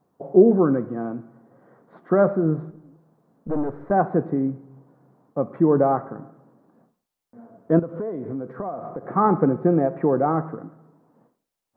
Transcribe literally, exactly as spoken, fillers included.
over and again stresses the necessity of pure doctrine and the faith and the trust, the confidence in that pure doctrine.